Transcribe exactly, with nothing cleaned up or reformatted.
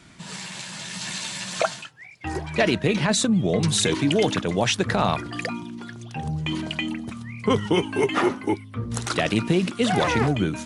Daddy Pig has some warm, soapy water to wash the car. Daddy Pig is washing the roof.